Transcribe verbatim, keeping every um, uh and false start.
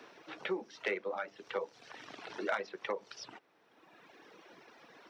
two stable isotopes. The isotopes.